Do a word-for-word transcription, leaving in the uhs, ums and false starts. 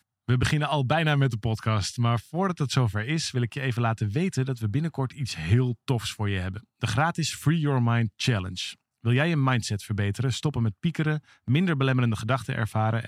We beginnen al bijna met de podcast, maar voordat het zover is, wil ik je even laten weten dat we binnenkort iets heel tofs voor je hebben. De gratis Free Your Mind Challenge. Wil jij je mindset verbeteren, stoppen met piekeren, minder belemmerende gedachten ervaren